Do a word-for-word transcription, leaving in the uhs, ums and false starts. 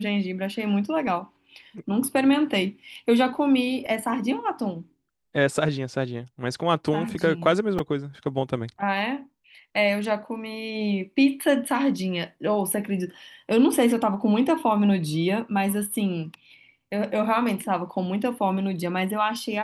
gengibre, achei muito legal. Nunca experimentei. Eu já comi, é sardinha ou atum? É sardinha, sardinha. Mas com atum fica Sardinha. quase a mesma coisa. Fica bom também. Ah, é? É, eu já comi pizza de sardinha. Ou, você acredita? Eu não sei se eu tava com muita fome no dia, mas assim, eu, eu realmente estava com muita fome no dia, mas eu achei